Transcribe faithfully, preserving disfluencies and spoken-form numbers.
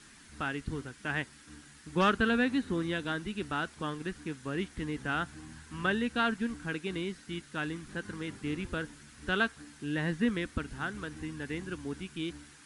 पारित हो सकता है। गौरतलब है कि सोनिया गांधी के बाद कांग्रेस के वरिष्ठ नेता मल्लिकार्जुन खड़गे ने शीतकालीन सत्र में देरी पर तल्ख लहजे में प्रधानमंत्री नरेंद्र मोदी के